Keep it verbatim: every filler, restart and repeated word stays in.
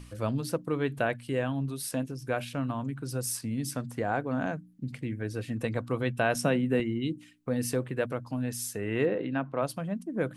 Vamos aproveitar que é um dos centros gastronômicos assim, em Santiago, né? Incríveis. A gente tem que aproveitar essa ida aí, conhecer o que der para conhecer e na próxima a gente vê o